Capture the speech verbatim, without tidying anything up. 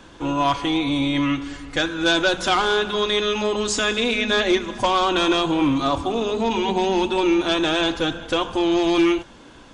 الرحيم كذبت عاد المرسلين إذ قال لهم أخوهم هود ألا تتقون